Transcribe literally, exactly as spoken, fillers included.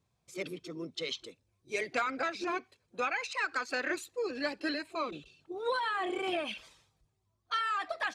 Serviciul muncește. El te-a angajat doar așa, ca să răspunzi la telefon. Oare? A, tot așa